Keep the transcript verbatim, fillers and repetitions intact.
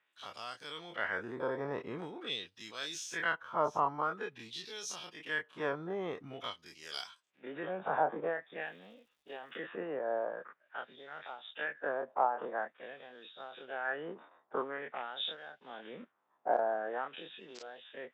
කතා කරමු පැහැදිලි කරගෙන ඉමු මේ ඩිවයිස් එකක් හා සම්බන්ධ ඩිජිටල් සහතිකයක් කියන්නේ මොකක්ද කියලා. ඩිජිටල් සහතිකයක් කියන්නේ යම්කිසි අපි කියන ට්‍රස්ටඩ් තර්ඩ් පාර්ටි එකක් කියන්නේ විශ්වාසදායී තුන්වෙනි පාර්ශවයක් මගින් යම්කිසි ඩිවයිස් එකක